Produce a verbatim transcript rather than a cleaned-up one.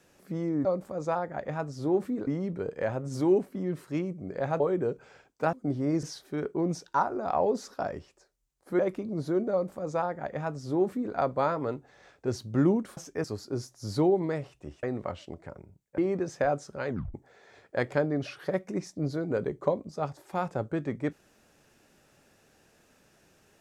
viel und Versager. Er hat so viel Liebe, er hat so viel Frieden, er hat Freude, dass Jesus für uns alle ausreicht. Für dreckigen Sünder und Versager. Er hat so viel Erbarmen. Das Blut von Jesus ist so mächtig, einwaschen kann. Jedes Herz reinigen. Er kann den schrecklichsten Sünder, der kommt und sagt, Vater, bitte gib